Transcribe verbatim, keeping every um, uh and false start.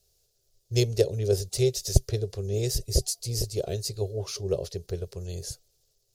Neben der Universität des Peloponnes ist diese die einzige Hochschule auf dem Peloponnes.